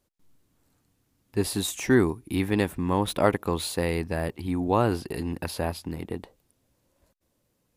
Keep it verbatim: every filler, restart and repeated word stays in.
This is true, even if most articles say that he was assassinated.